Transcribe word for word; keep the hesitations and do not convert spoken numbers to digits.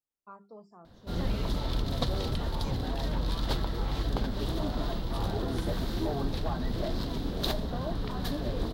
花多少天？